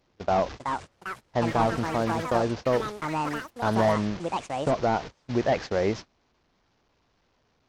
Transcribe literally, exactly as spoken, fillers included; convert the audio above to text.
about ten thousand times the size of Salt, and then, and then with X-rays. Got that with X-rays,